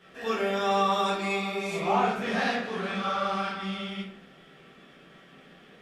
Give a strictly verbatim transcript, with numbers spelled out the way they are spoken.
कुरानी, स्वार्थ है कुरानी।